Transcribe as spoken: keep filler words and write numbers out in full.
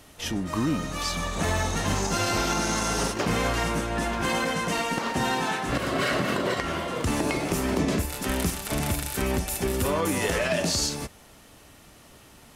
Grooves. Oh yes.